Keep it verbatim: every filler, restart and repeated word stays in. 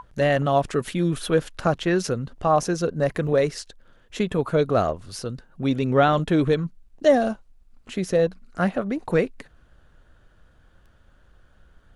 Then, after a few swift touches and passes at neck and waist, she took her gloves, and, wheeling round to him, "There," she said, "I have been quick."